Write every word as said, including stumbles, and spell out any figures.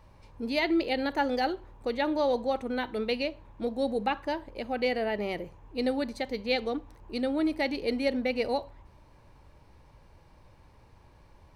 jiyatmi e natal ngal ko jangowo goto natɗo Mbege mo Goobu Bakka e Hodere Ranere ina woodi cata jeegom ina woni kadi e nder Mbege o